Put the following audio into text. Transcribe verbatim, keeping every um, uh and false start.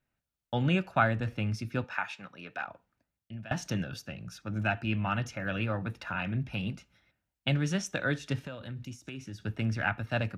Only acquire the things you feel passionately about. Invest in those things, whether that be monetarily or with time and paint, and resist the urge to fill empty spaces with things you're apathetic